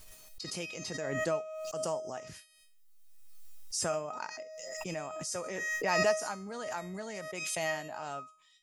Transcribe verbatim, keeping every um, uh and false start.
to take into their adult adult life. So, I, you know, so it, yeah, that's, I'm really, I'm really a big fan of